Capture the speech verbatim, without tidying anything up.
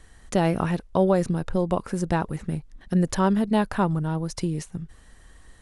Day I had always my pillboxes about with me, and the time had now come when I was to use them.